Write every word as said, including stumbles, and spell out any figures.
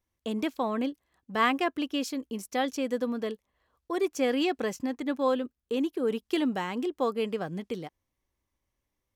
എൻറെ ഫോണിൽ bank application install ചെയ്തതുമുതൽ ഒരു ചെറിയ പ്രശ്നത്തിന് പോലും എനിക്ക് ഒരിക്കലും ബാങ്കിൽ പോകേണ്ടി വന്നിട്ടില്ല.